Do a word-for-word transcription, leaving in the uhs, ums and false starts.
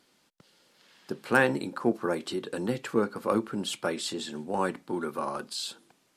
The plan incorporated a network of open spaces and wide boulevards.